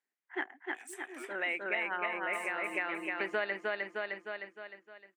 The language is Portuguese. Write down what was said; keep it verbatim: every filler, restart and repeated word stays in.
Legal, legal, legal, legal. Pois olha, olha, olha, olha, olha, olha.